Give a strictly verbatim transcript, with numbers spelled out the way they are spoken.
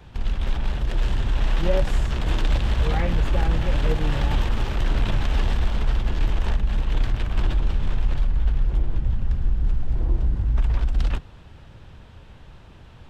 Yes, the rain is starting to get heavy now.